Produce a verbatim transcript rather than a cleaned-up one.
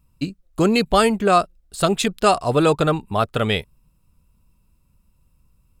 కొన్ని పాయింట్ల సంక్షిప్త అవలోకనం మాత్రమే.